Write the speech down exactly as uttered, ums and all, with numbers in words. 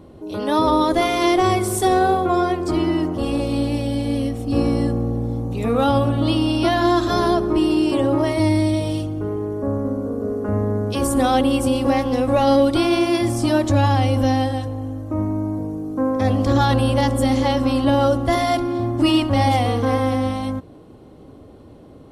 In all that I so want to give you, you're only a heartbeat away. It's not easy when the road is your driver, and honey, that's a heavy load that we bear.